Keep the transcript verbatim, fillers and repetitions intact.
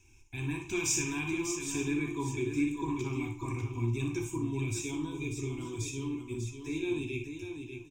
En estos escenarios se debe competir contra las correspondientes formulaciones de programación entera directa